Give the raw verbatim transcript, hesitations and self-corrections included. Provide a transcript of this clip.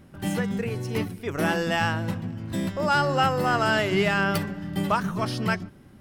двадцать третьего февраля, ла-ла-ла-ла, я похож на